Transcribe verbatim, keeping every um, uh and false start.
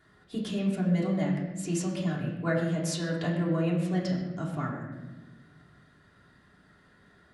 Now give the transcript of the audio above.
He came from Middle Neck, Cecil County, where he had served under William Flintham, a farmer.